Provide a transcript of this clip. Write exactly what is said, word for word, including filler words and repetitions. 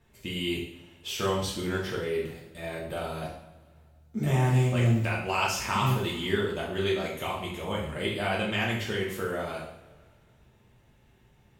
the Strome Spooner trade and uh, Manning, like and, that last half of the year that really like got me going, right? Yeah, the Manning trade for uh,